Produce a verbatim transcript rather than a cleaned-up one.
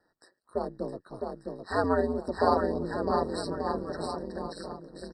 Hammering with the bottle of democracy.